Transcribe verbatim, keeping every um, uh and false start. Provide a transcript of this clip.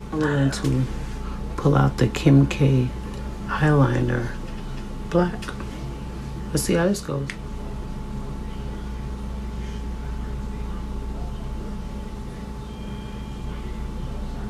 I wanted to pull out the Kim K eyeliner black. Let's see how this goes.